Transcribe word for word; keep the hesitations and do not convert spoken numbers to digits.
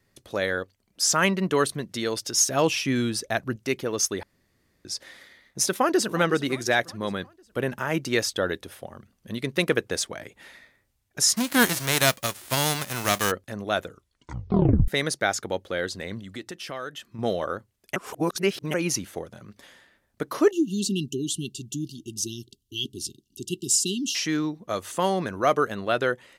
player signed endorsement deals to sell shoes at ridiculously high prices. And Stefan doesn't remember the exact moment, but an idea started to form. And you can think of it this way. A sneaker is made up of foam and rubber and leather. Famous basketball players named, you get to charge more, and it looks crazy for them. But could you use an endorsement to do the exact opposite? To take the same shoe of foam and rubber and leather